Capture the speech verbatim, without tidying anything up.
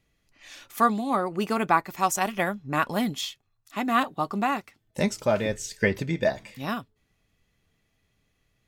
For more, we go to Back of House editor Matt Lynch. Hi, Matt. Welcome back. Thanks, Claudia. It's great to be back. Yeah.